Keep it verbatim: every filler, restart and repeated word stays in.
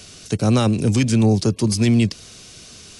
Так она выдвинула вот этот вот знаменитый